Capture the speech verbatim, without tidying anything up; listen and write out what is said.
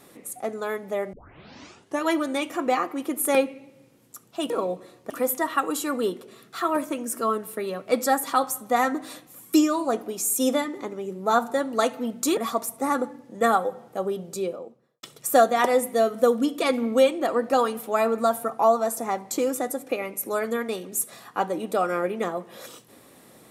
and learn their. That way, when they come back, we could say, "Hey, Krista, how was your week? How are things going for you?" It just helps them feel like we see them and we love them like we do. It helps them know that we do. So that is the, the weekend win that we're going for. I would love for all of us to have two sets of parents learn their names um, that you don't already know.